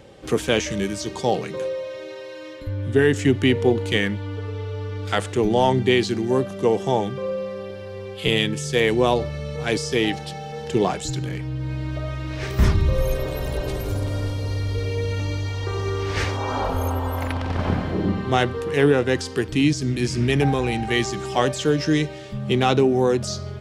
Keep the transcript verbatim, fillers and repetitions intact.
profession, it is a calling. Very few people can, after long days at work, go home and say, well, I saved two lives today. My area of expertise is minimally invasive heart surgery. In other words,